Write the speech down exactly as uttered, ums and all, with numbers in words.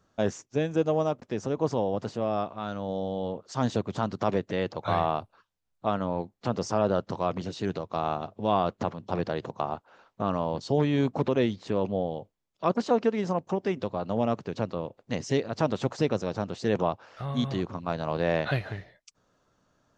はい、全然飲まなくて、それこそ私は、あのー、さん食ちゃんと食べてとはい。か、あの、ちゃんとサラダとか味噌汁とかは多分食べたりとか、あの、そういうことで一応もう、私は基本的にそのプロテインとか飲まなくて、ちゃんとね、せい、ちゃんと食生活がちゃんとしてればいいというあ考えなのあ、で、はいはい。